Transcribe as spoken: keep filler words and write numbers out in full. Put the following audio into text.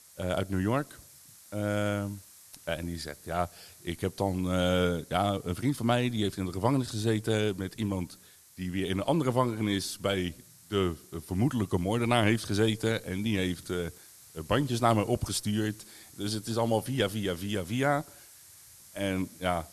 uh, uit New York. Uh, en die zegt, ja, ik heb dan uh, ja, een vriend van mij, die heeft in de gevangenis gezeten met iemand die weer in een andere gevangenis bij de vermoedelijke moordenaar heeft gezeten. En die heeft uh, bandjes naar me opgestuurd. Dus het is allemaal via, via, via, via. En ja,